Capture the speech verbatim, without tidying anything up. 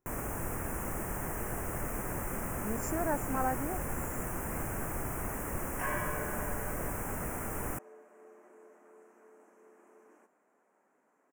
Еще раз молодец.